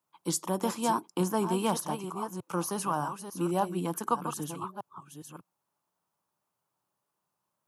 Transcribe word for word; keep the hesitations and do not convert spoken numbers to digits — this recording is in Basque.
Estrategia ez da ideia estatikoa, prozesua da, bideak bilatzeko prozesua.